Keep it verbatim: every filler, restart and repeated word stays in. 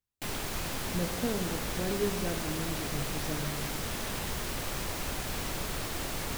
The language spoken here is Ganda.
Mu Congo waliyo zaabu nyingi okuzaala.